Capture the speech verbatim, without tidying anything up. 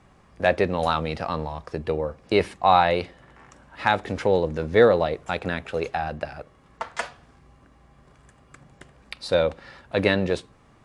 that didn't allow me to unlock the door. If I have control of the Vari-Lite, I can actually add that. So again, just